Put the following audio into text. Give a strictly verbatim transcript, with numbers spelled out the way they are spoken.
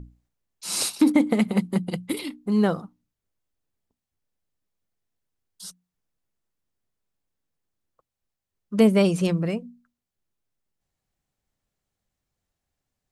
No, desde diciembre.